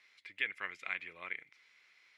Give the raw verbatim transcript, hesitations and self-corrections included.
to get in front of his ideal audience.